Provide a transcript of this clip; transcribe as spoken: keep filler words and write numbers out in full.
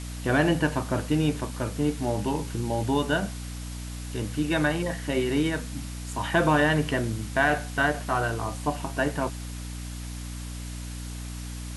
كمان انت فكرتني فكرتني في موضوع في الموضوع ده. كان في جمعية خيرية صاحبها يعني كان بعت بعت على على الصفحة بتاعتها